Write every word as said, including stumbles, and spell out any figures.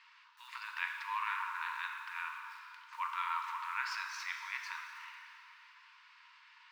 over the director and uh, for the for the residency waiting.